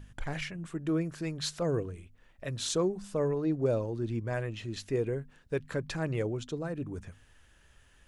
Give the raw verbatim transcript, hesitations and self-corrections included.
passion for doing things thoroughly, and so thoroughly well did he manage his theater that Catania was delighted with him.